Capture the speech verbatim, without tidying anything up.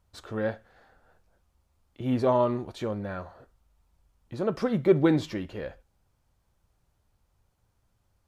his career. He's on, what's he on now? He's on a pretty good win streak here.